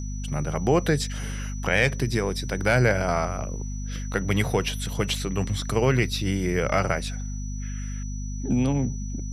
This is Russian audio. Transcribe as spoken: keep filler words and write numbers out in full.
Надо работать, проекты делать и так далее, а как бы не хочется. Хочется дома скроллить и орать. Ну,